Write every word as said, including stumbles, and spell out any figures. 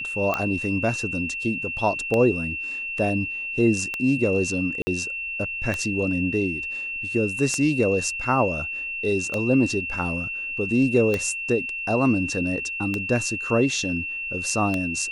for anything better than to keep the pot boiling, then his egoism is a petty one indeed, because this egoist power is a limited power, but the egoistic element in it and the desecration of science